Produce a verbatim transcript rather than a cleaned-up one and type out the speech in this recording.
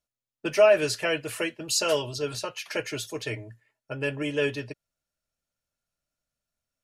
The drivers carried the freight themselves over such treacherous footing and then reloaded the